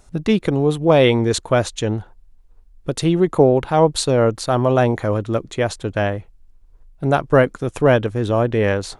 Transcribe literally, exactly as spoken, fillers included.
The deacon was weighing this question, but he recalled how absurd Samolenko had looked yesterday, and that broke the thread of his ideas.